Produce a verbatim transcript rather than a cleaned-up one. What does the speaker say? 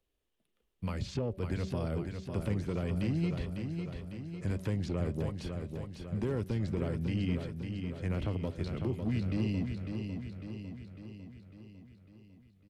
myself identify the things that I need and the things that I want. There are things that I need, and I talk about this in the book. We need